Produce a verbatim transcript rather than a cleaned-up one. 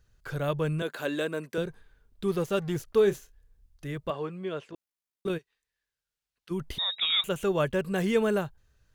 खराब अन्न खाल्ल्यानंतर तू जसा दिसतोयस ते पाहून मी अस्वस्थ झालोय. तू ठीक आहेस असं वाटत नाहीये मला.